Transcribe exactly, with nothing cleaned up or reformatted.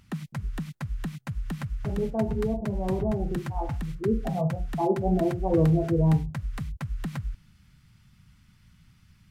També caldria preveure ubicar el circuit en els espais de més valor natural.